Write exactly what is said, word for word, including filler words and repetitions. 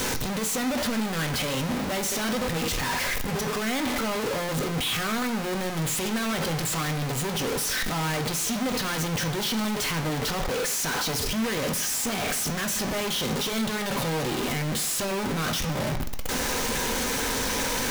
In December twenty nineteen, they started Peach Pack with the grand goal of empowering women and female-identifying individuals by destigmatizing traditionally taboo topics such as periods, sex, masturbation, gender inequality, and so much more.